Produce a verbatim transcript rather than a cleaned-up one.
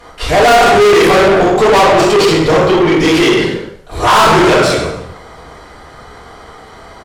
খেলার হয়ে এবারে পক্ষপাতদুষ্ট সিদ্ধান্তগুলি দেখে রাগ হয়ে যাচ্ছিল।